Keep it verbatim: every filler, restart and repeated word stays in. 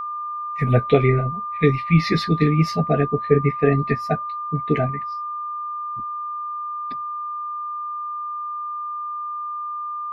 En la actualidad, el edificio se utiliza para acoger diferentes actos culturales.